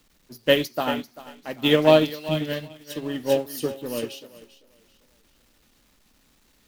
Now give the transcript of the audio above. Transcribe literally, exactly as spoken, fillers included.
is based on idealized human cerebral circulation.